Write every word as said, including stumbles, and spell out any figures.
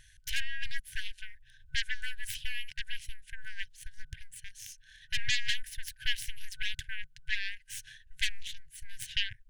Ten minutes later, Beverly was hearing everything from the lips of the princess, and Marlanx was cursing his way toward the barracks, vengeance in his heart.